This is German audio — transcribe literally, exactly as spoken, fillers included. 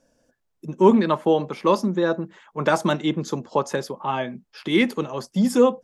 in irgendeiner Form beschlossen werden und dass man eben zum Prozessualen steht. Und aus dieser